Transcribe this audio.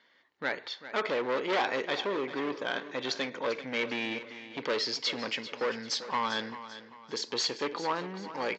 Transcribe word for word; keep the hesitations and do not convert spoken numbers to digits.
Right. Okay, well, yeah, I, I totally agree with that. I just think, like, maybe he places too much importance on the specific one, like,